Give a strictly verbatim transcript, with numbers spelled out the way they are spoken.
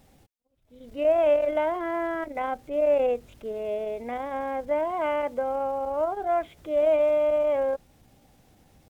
गेला na pieczkie na zadorożkie.